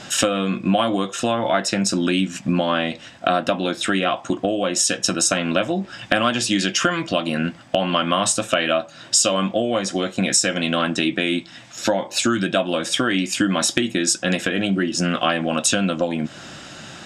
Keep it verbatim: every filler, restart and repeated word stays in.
For my workflow, I tend to leave my uh, double oh three output always set to the same level, and I just use a trim plugin on my master fader, so I'm always working at seventy-nine D B from, through the double oh three, through my speakers, and if for any reason I want to turn the volume